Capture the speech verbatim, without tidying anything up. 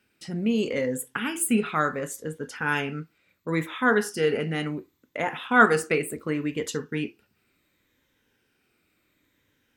to me is I see harvest as the time where we've harvested, and then at harvest, basically, we get to reap